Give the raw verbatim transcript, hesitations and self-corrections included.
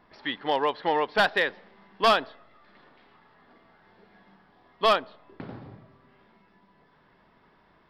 Speed. Come on, ropes. Come on, ropes. Fast hands. Lunge. Lunge.